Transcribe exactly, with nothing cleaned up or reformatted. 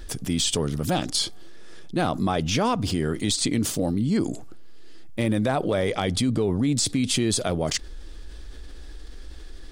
these sorts of events. Now, my job here is to inform you. And in that way, I do go read speeches. I watch